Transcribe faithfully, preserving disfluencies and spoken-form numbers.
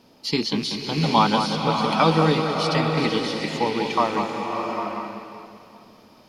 Seasons in the minors with the Calgary Stampeders before retiring.